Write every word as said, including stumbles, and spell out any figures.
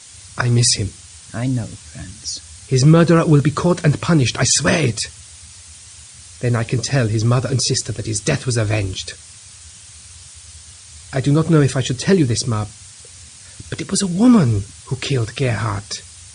I miss him. I know, Franz. His murderer will be caught and punished, I swear it. Then I can tell his mother and sister that his death was avenged. I do not know if I should tell you this, Ma, but it was a woman who killed Gerhard.